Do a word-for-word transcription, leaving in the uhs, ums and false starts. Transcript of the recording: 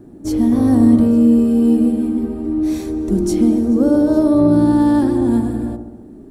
자리 또 채워